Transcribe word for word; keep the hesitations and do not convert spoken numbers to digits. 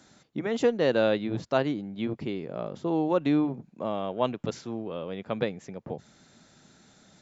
You mentioned that uh, you studied in U K. Uh, so what do you uh, want to pursue uh, when you come back in Singapore?